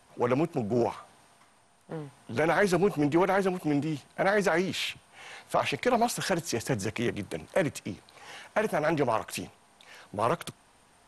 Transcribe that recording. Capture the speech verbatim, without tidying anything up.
ولا اموت من الجوع؟ لا انا عايز اموت من دي ولا عايز اموت من دي، انا عايز اعيش. فعشان كده مصر خدت سياسات ذكيه جدا. قالت ايه؟ قالت انا عندي معركتين، معركه